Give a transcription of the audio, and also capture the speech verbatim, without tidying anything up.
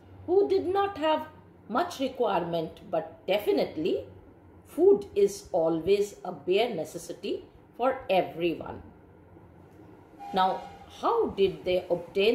who did not have much requirement, but definitely food is always a bare necessity for everyone. Now, how did they obtain